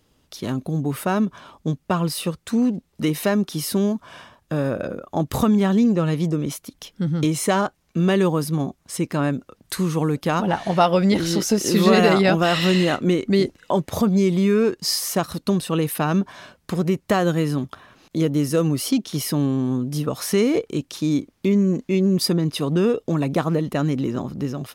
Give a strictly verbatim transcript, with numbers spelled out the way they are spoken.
qui incombe aux femmes, on parle surtout des femmes qui sont euh, en première ligne dans la vie domestique. Mmh. Et ça, malheureusement, c'est quand même toujours le cas. Voilà, on va revenir et, sur ce sujet voilà, d'ailleurs. On va revenir. Mais, Mais en premier lieu, ça retombe sur les femmes pour des tas de raisons. Il y a des hommes aussi qui sont divorcés et qui, une, une semaine sur deux, ont la garde alternée de les en, des enfants.